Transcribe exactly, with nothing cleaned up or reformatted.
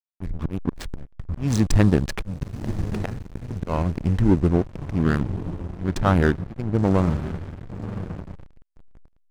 with great respect, his attendants carried the dog into a little empty room, retired, leaving them alone.